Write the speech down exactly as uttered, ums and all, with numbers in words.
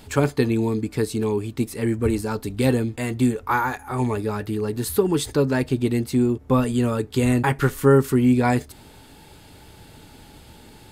trust anyone because, you know, he thinks everybody's out to get him. And dude, I, oh my god, dude, like there's so much stuff that I could get into, but you know, again, I prefer for you guys to